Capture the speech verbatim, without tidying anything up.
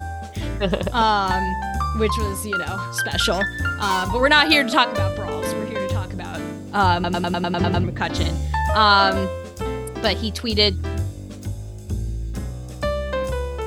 um, which was, you know, special. Uh, but we're not here to talk about brawls. We're here to talk about um, McCutcheon. Um, but he tweeted